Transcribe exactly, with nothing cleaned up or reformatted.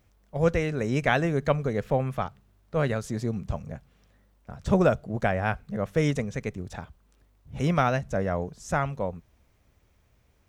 我哋理解呢句金句嘅方法都係有少少唔同嘅。嗱，粗略估計嚇，一個非正式嘅調查，起碼咧就有三個